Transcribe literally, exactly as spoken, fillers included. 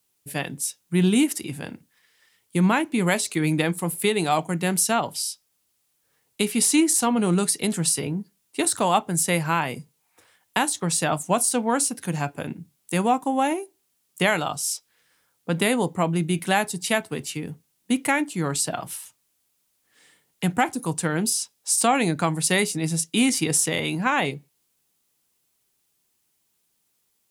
event, relieved even. You might be rescuing them from feeling awkward themselves. If you see someone who looks interesting, just go up and say hi. Ask yourself what's the worst that could happen. They walk away? Their loss. But they will probably be glad to chat with you. Be kind to yourself. In practical terms, starting a conversation is as easy as saying hi.